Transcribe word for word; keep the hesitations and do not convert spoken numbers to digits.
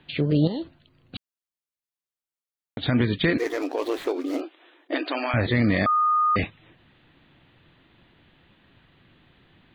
chú ý sản phẩm chế để đem có số nhỉ em thông qua là riêng này